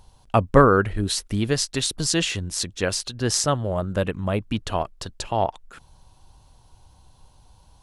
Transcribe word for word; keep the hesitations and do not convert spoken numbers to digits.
A bird whose thievish disposition suggested to someone that it might be taught to talk.